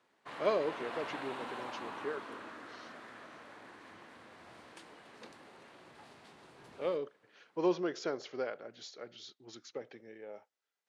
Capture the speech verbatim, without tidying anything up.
Oh, okay. I thought you were doing like an actual character. Oh, okay. Well, those make sense for that. I just I just was expecting a uh,